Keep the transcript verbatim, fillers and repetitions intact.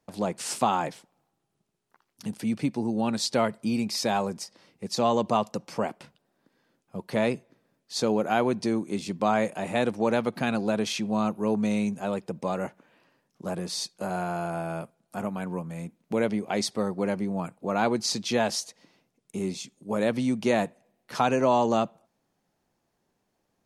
have like five. And for you people who want to start eating salads, it's all about the prep, okay? So what I would do is you buy a head of whatever kind of lettuce you want, romaine. I like the butter lettuce. Uh, I don't mind romaine. Whatever you, iceberg, whatever you want. What I would suggest is whatever you get, cut it all up,